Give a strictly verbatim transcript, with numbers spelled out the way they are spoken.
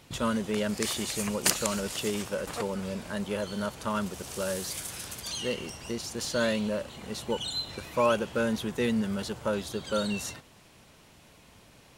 Trying to be ambitious in what you're trying to achieve at a tournament, and you have enough time with the players. It's the saying that it's what the fire that burns within them as opposed to burns